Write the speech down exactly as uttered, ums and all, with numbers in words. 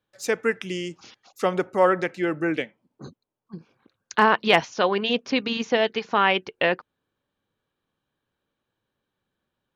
separately from the product that you're building? Uh, yes, so we need to be certified uh,